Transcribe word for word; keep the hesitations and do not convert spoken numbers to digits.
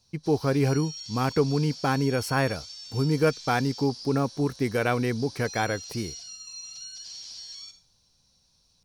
यी पोखरीहरू माटोमुनि पानी रसाएर भूमिगत पानीको पुनःपूर्ति गराउने मुख्य कारक थिए।